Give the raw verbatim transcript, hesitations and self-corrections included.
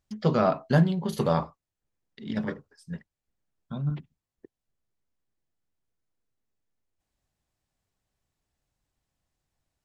コストが、ランニングコストがやばいですね。あんな